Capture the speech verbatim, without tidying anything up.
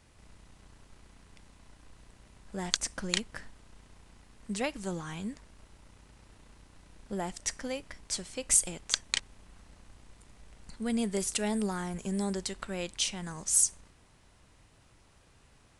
left click, drag the line, left click to fix it. We need this trend line in order to create channels.